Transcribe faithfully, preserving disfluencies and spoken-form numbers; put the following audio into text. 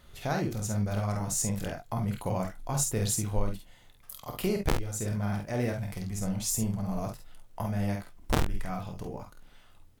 Feljut az ember arra a szintre, amikor azt érzi, hogy a képei azért már elérnek egy bizonyos színvonalat, amelyek publikálhatóak.